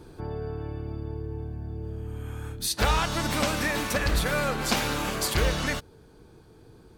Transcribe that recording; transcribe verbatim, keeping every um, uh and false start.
Start with good intentions, strictly